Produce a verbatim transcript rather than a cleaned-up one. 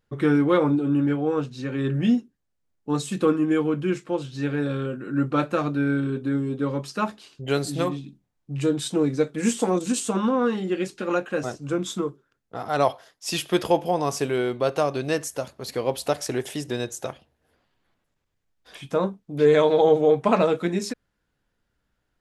Donc, euh, ouais, en, en numéro un, je dirais lui. Ensuite, en numéro deux, je pense, je dirais euh, le, le bâtard de, de, de Robb Stark. Jon Snow? J'ai- Jon Snow, exact. Juste son, juste son nom, hein, il respire la Ouais. classe. Jon Snow. Ah, alors, si je peux te reprendre, hein, c'est le bâtard de Ned Stark, parce que Robb Stark, c'est le fils de Ned Stark. Putain. Mais on, on, on parle à un connaisseur.